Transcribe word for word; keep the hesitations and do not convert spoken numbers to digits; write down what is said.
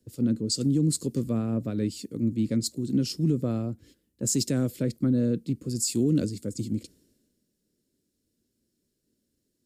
von einer größeren Jungsgruppe war, weil ich irgendwie ganz gut in der Schule war, dass ich da vielleicht meine, die Position, also ich weiß nicht, wie